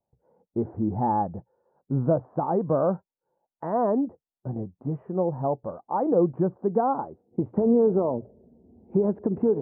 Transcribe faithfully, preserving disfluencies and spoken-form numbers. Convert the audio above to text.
if he had the cyber and an additional helper. I know just the guy. He's ten years old. He has computers.